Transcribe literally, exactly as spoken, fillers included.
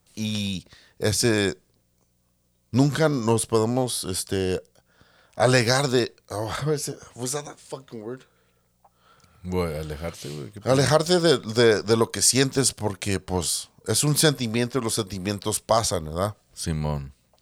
y ese nunca nos podemos este alegar de oh, was that that fucking word? Bueno, alejarte, güey. Alejarte de, de, de lo que sientes porque pues es un sentimiento y los sentimientos pasan, ¿verdad? Simón.